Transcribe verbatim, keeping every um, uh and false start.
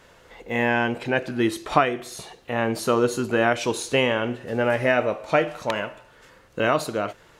and connected these pipes, and so this is the actual stand, and then I have a pipe clamp that I also got.